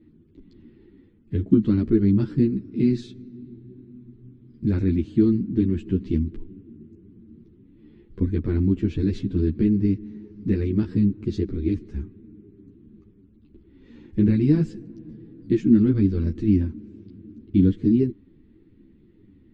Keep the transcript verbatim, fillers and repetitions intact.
El culto a la prueba imagen es la religión de nuestro tiempo, porque para muchos el éxito depende de la imagen que se proyecta. En realidad es una nueva idolatría, y los creyentes